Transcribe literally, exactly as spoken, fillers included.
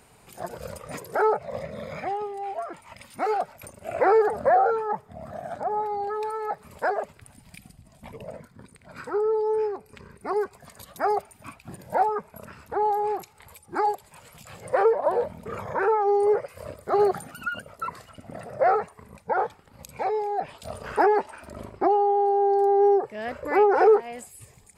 Good break, guys.